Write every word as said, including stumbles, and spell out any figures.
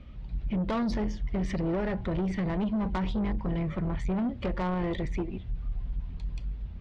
Entonces, el servidor actualiza la misma página con la información que acaba de recibir.